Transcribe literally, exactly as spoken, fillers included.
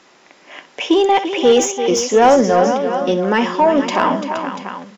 Peanut paste is well known in my hometown.